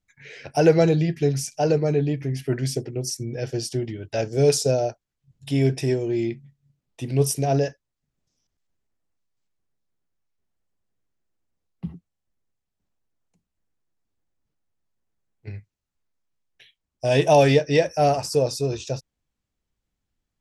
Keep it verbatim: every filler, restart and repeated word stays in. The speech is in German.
Alle meine Lieblings, alle meine Lieblingsproducer benutzen F L Studio. Diverser, Geotheorie, die benutzen alle. Hm. Äh, oh, ja, ja, ah, ach so, ach so, ich dachte,